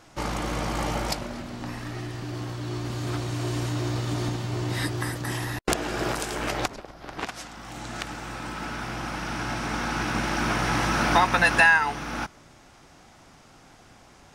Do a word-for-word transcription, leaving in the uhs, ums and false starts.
Bumping it down.